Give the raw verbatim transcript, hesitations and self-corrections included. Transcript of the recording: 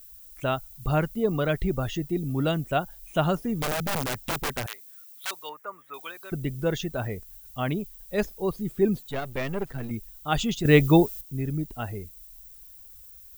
चा भारतीय मराठी भाषेतील मुलांचा साहसी विनोदी नाट्यपट आहे, जो गौतम जोगळेकर दिग्दर्शित आहे आणि एस ओ सी फिल्म्सच्या बॅनरखाली आशिष रेगो निर्मित आहे.